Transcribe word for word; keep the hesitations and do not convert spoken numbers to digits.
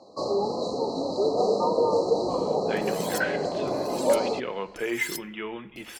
Eine Unterstützung durch die Europäische Union ist